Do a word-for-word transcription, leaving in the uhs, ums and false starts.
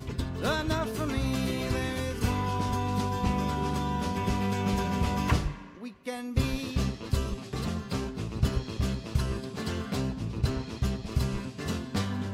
enough for me, there is more we can be.